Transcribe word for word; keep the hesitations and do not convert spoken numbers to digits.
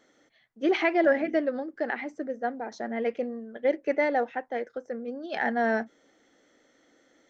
دي الحاجة الوحيدة اللي ممكن أحس بالذنب عشانها، لكن غير كده لو حتى هيتخصم مني أنا